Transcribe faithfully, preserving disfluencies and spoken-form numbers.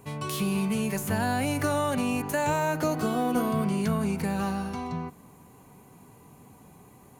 君が最後にいた午後の匂いが